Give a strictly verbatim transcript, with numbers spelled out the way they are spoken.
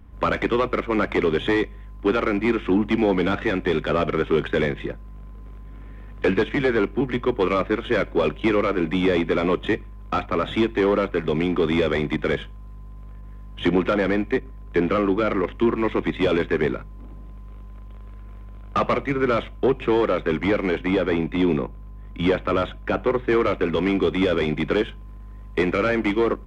para que toda persona que lo desee pueda rendir su último homenaje ante el cadáver de su excelencia. El desfile del público podrá hacerse a cualquier hora del día y de la noche hasta las siete horas del domingo día veintitrés. Simultáneamente tendrán lugar los turnos oficiales de vela. A partir de las ocho horas del viernes día veintiuno y hasta las catorce horas del domingo día veintitrés, entrará en vigor